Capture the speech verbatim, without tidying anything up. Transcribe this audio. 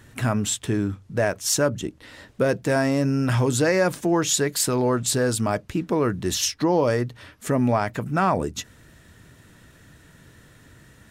comes to that subject. But uh, in Hosea four six, the Lord says, "My people are destroyed from lack of knowledge."